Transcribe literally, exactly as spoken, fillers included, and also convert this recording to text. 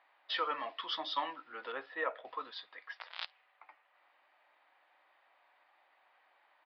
Assurément tous ensemble le dresser à propos de ce texte.